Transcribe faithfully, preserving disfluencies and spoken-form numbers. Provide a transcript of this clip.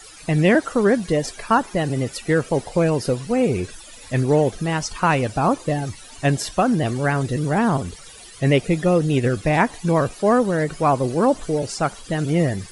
and their Charybdis caught them in its fearful coils of wave, and rolled mast high about them, and spun them round and round, and they could go neither back nor forward while the whirlpool sucked them in.